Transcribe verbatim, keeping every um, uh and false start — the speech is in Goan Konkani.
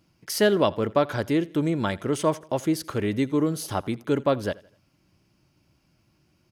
एक्सेल वापरपाखातीर तुमी मायक्रोसॉफ्ट ऑफिस खरेदी करून स्थापीत करपाक जाय.